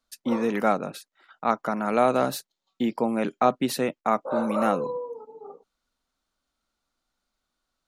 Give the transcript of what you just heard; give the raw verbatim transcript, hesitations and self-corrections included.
y delgadas, acanaladas y con el ápice acuminado.